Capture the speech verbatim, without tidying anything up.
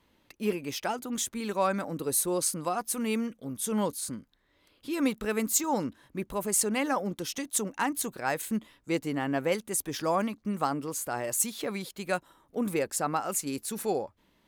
ihre Gestaltungsspielräume und Ressourcen wahrzunehmen und zu nutzen. Hier mit Prävention, mit professioneller Unterstützung einzugreifen, wird in einer Welt des beschleunigten Wandels daher sicher wichtiger und wirksamer als je zuvor.